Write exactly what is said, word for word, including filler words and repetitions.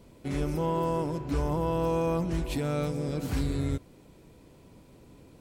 ما دعا می‌کردیم